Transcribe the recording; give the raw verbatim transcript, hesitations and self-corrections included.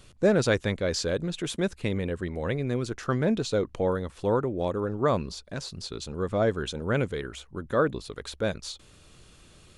Then, as I think I said, Mister Smith came in every morning and there was a tremendous outpouring of Florida water and rums, essences and revivers and renovators, regardless of expense.